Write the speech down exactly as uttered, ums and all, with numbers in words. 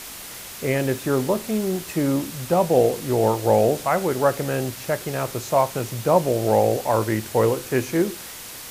And if you're looking to double your rolls, I would recommend checking out the Softness Double Roll R V Toilet Tissue.